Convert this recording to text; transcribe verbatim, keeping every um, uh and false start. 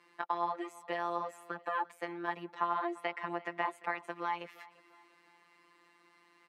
All the spills, slip-ups, and muddy paws that come with the best parts of life.